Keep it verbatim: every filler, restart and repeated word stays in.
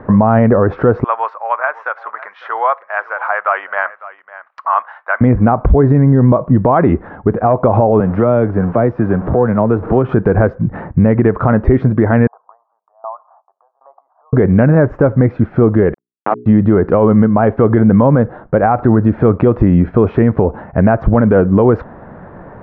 our mind, our stress levels, all that stuff, so we can show up as that high value man. Um, that means not poisoning your your body with alcohol and drugs and vices and porn and all this bullshit that has negative connotations behind it. Good. None of that stuff makes you feel good. How do you do it? Oh, it might feel good in the moment, but afterwards you feel guilty, you feel shameful, and that's one of the lowest